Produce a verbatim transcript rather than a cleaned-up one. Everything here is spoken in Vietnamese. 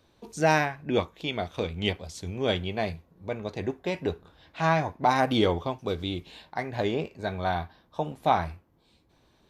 rút ra được khi mà khởi nghiệp ở xứ người như này? Vân có thể đúc kết được hai hoặc ba điều không? Bởi vì anh thấy rằng là không phải